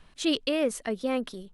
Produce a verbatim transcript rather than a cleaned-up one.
She is a Yankee.